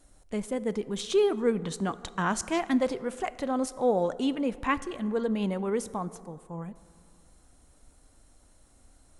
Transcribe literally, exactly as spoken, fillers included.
They said that it was sheer rudeness not to ask her, and that it reflected on us all, even if Patty and Wilhelmina were responsible for it.